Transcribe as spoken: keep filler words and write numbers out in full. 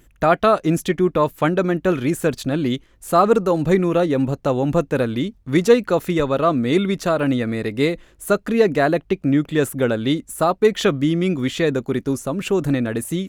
Tata institute of fundamental ರಿಸರ್ಚ್ನಲ್ಲಿ ಸಾವಿರದ ಒಂಬೈನೂರ ಎಂಬತ್ತ ಒಂಬತ್ತರಲ್ಲಿ ವಿಜಯ್ ಕಫಿಯವರ ಮೇಲ್ವಿಚಾರಣೆಯ ಮೇರೆಗೆ ಸಕ್ರಿಯ ಗ್ಯಾಲಕ್ಟಿಕ್ ನ್ಯೂಕ್ಲಿಯಸ್ಗಳಲ್ಲಿ ಸಾಪೇಕ್ಷ ಬೀಮಿಂಗ್ ವಿಷಯದ ಕುರಿತು ಸಂಶೋಧನೆ ನಡೆಸಿ